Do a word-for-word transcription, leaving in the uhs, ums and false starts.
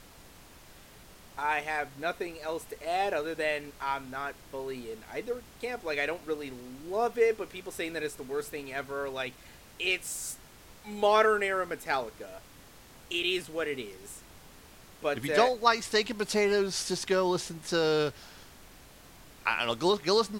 I have nothing else to add other than I'm not fully in either camp. Like, I don't really love it, but people saying that it's the worst thing ever. Like, it's modern era Metallica. It is what it is. But if you uh, don't like steak and potatoes, just go listen to, I don't know, go, go listen